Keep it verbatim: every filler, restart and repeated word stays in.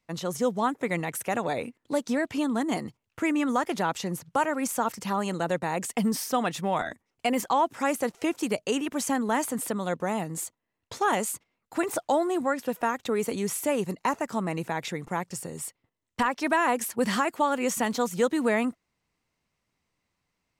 essentials you'll want for your next getaway, like European linen, premium luggage options, buttery soft Italian leather bags, and so much more. And is all priced at fifty to eighty percent less than similar brands. Plus, Quince only works with factories that use safe and ethical manufacturing practices. Pack your bags with high-quality essentials you'll be wearing